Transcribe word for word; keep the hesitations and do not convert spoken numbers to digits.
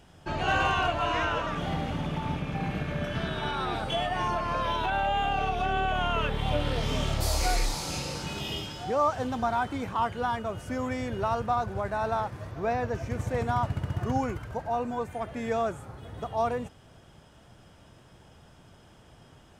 Here in the Marathi heartland of Sewri, Lalbagh, Wadala, where the Shiv Sena ruled for almost forty years, the orange